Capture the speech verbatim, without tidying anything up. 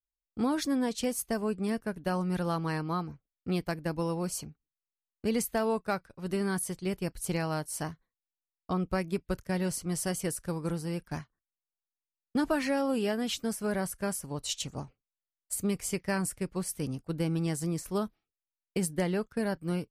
Можно начать с того дня, когда умерла моя мама. Мне тогда было восемь. Или с того, как в двенадцать лет я потеряла отца. Он погиб под колесами соседского грузовика. Но, пожалуй, я начну свой рассказ вот с чего. С мексиканской пустыни, куда меня занесло из далекой родной